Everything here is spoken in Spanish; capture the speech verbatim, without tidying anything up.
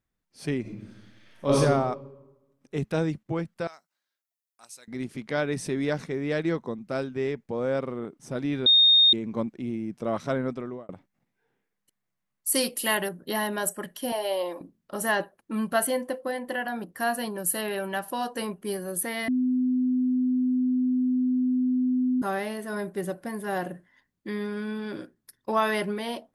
Sí. O sea, estás dispuesta a sacrificar ese viaje diario con tal de poder salir y, encon- y trabajar en otro lugar. Sí, claro, y además porque, o sea, un paciente puede entrar a mi casa y no se ve una foto y empieza a hacer cabeza o empieza a pensar mm, o a verme